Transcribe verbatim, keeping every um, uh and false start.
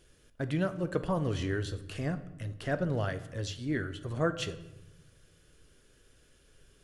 I do not look upon those years of camp and cabin life as years of hardship.